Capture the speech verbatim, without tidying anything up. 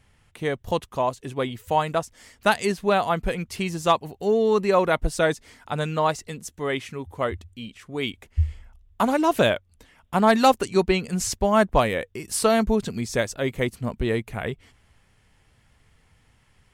Here podcast is where you find us. That is where I'm putting teasers up of all the old episodes and a nice inspirational quote each week. And I love it. And I love that you're being inspired by it. It's so important we say it's okay to not be okay.